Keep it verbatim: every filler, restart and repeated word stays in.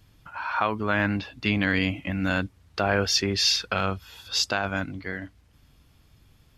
Haugland Deanery in the Diocese of Stavanger.